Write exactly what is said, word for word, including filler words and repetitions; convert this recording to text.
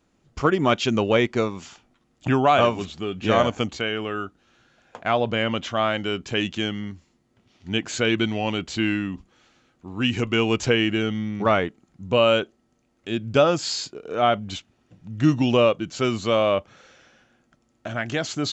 pretty much in the wake of. You're right. Of, it was the Jonathan yeah. Taylor, Alabama trying to take him. Nick Saban wanted to rehabilitate him. Right. But it does – I've just Googled up. It says uh, – and I guess this